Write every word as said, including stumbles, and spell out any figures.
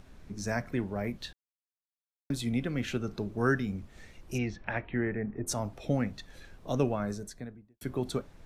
exactly right. You need to make sure that the wording is accurate and it's on point. Otherwise, it's going to be difficult to